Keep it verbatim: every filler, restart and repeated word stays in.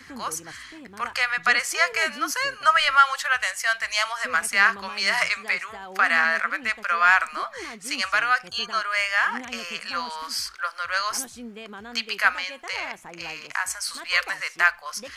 porque me parecía que, no sé, no me llamaba mucho la atención. Teníamos demasiadas comidas en Perú para de repente probar, ¿no? Sin embargo, aquí en Noruega, eh, los, los noruegos típicamente eh, hacen sus viernes de tacos.